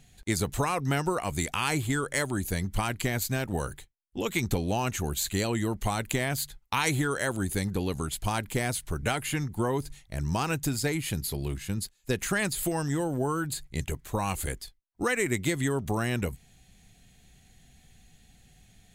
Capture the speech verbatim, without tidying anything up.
is a proud member of the I Hear Everything Podcast Network. Looking to launch or scale your podcast? I Hear Everything delivers podcast production, growth, and monetization solutions that transform your words into profit. Ready to give your brand a